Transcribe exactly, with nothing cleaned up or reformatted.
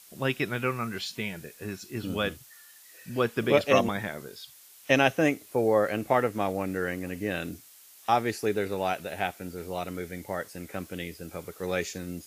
like it and I don't understand it. Is is mm-hmm. what what the biggest well, and, problem I have is. And I think for and part of my wondering, and again, obviously there's a lot that happens. There's a lot of moving parts in companies and public relations